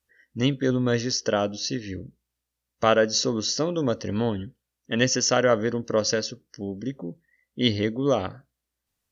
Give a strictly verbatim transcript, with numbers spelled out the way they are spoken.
nem pelo magistrado civil. Para a dissolução do matrimônio, é necessário haver um processo público e regular.